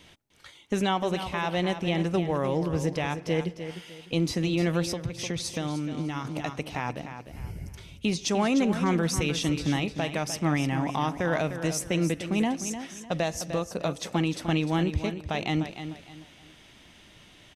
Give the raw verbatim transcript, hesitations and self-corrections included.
His novel, The Cabin at the End of the World, was adapted into the Universal Pictures film Knock at the Cabin. He's joined in conversation tonight by Gus Moreno, author of This Thing Between Us, a Best Book of twenty twenty-one pick by N